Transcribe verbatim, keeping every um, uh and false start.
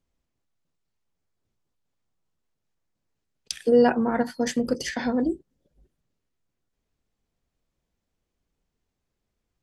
لا ما اعرفهاش، ممكن تشرحها لي؟